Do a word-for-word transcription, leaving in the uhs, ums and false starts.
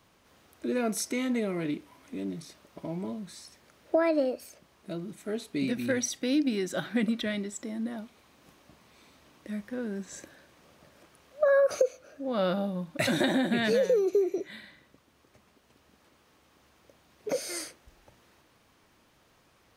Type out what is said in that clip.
Look at that one standing already. Oh my goodness. Almost. What is? That was the first baby. The first baby is already trying to stand out. There it goes. Whoa.